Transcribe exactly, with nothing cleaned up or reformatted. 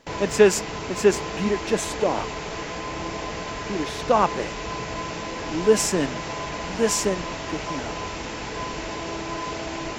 It says, it says, Peter, just stop. Peter, stop it. Listen. Listen to him.